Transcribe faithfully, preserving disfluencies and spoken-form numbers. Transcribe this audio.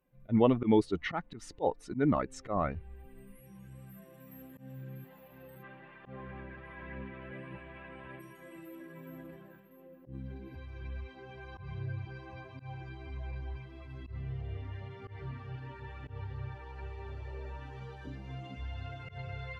and one of the most attractive spots in the night sky.